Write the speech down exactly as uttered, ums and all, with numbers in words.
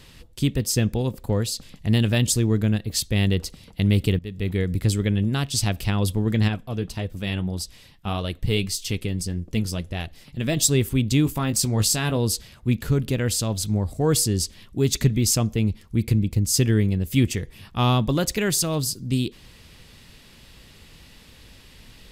Keep it simple, of course, and then eventually we're going to expand it and make it a bit bigger, because we're going to not just have cows, but we're going to have other type of animals uh, like pigs, chickens, and things like that. And eventually, if we do find some more saddles, we could get ourselves more horses, which could be something we can be considering in the future. Uh, but let's get ourselves the